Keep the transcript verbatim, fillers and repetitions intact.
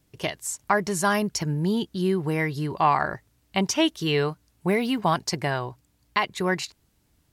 kits are designed to meet you where you are and take you where you want to go. At George